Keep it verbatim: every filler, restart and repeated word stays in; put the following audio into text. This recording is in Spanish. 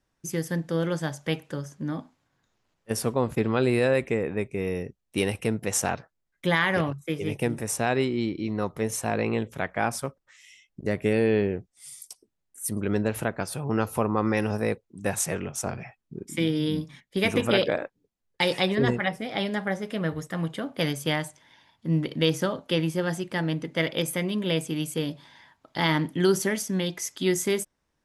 beneficioso en todos los aspectos, ¿no? Eso confirma la idea de que, de que tienes que empezar. Claro, sí, sí, Tienes que sí. empezar y, y no pensar en el fracaso, ya que simplemente el fracaso es una forma menos de, de hacerlo, ¿sabes? Sí, Es un fíjate que fracaso. hay, hay una frase, hay una frase que me gusta mucho que decías de, de eso, que dice básicamente, te- está en inglés y dice, um, losers make excuses.